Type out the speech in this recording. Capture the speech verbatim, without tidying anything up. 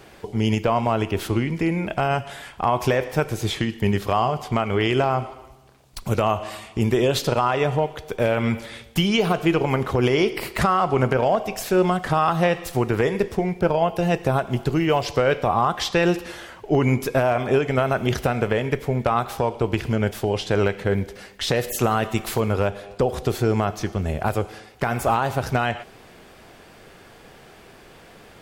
meine damalige Freundin äh, angeklebt hat. Das ist heute meine Frau, die Manuela, die da in der ersten Reihe hockt. Ähm, die hat wiederum einen Kollegen gehabt, der eine Beratungsfirma hatte, der den Wendepunkt beraten hat. Der hat mich drei Jahre später angestellt. Und ähm, irgendwann hat mich dann der Wendepunkt angefragt, ob ich mir nicht vorstellen könnte, Geschäftsleitung von einer Tochterfirma zu übernehmen. Also ganz einfach, nein.